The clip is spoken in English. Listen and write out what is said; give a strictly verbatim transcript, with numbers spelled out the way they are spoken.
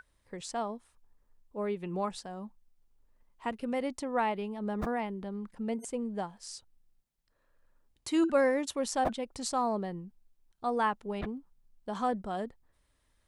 herself, or even more so, had committed to writing a memorandum commencing thus: Two birds were subject to Solomon, a lapwing, the hudbud,